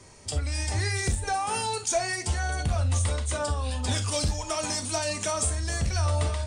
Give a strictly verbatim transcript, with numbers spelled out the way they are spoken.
Please don't take your guns to town. Little you not live like a silly clown.